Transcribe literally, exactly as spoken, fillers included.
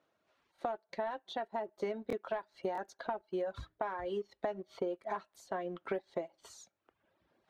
Fodca, trefhedyn, biwgraffiad, cofiwch, baedd, benthyg, atsain, Griffiths.